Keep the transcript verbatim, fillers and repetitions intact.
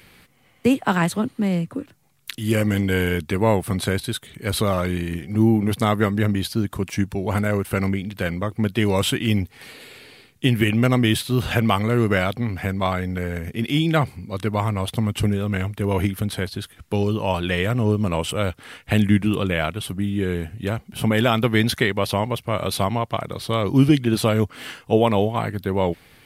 det at rejse rundt med Kurt? Jamen, øh, det var jo fantastisk. Altså, øh, nu, nu snakker vi om, at vi har mistet Kurt Thyboe, og han er jo et fænomen i Danmark, men det er jo også en, en ven, man har mistet. Han mangler jo i verden. Han var en, øh, en ener, og det var han også, når man turnerede med ham. Det var jo helt fantastisk. Både at lære noget, men også at han lyttede og lærte. Så vi, øh, ja, som alle andre venskaber og samarbejder, så udviklede det sig jo over en årrække. Det var jo